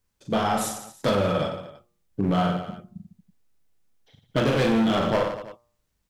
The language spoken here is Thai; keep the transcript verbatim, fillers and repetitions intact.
บาสเตอร์คุณบาสมันจะเป็นเอ่อพอ